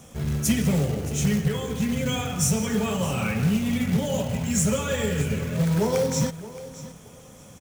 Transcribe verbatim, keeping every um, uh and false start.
Титул чемпионки мира завоевала Нили Блок, Израиль.